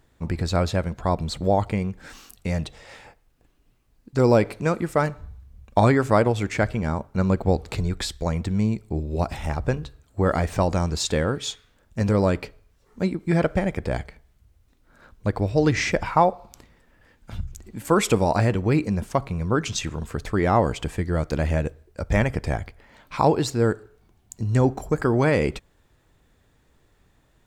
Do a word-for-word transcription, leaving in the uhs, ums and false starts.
because I was having problems walking, and they're like, no, you're fine. All your vitals are checking out. And I'm like, well, can you explain to me what happened where I fell down the stairs? And they're like, well, you, you had a panic attack. I'm like, well, holy shit, how? First of all, I had to wait in the fucking emergency room for three hours to figure out that I had a panic attack. How is there no quicker way to